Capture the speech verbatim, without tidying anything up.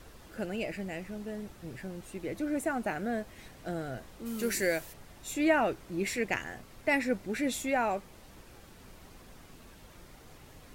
可能也是男生跟女生的区别，就是像咱们呃、嗯、就是需要仪式感，但是不是需要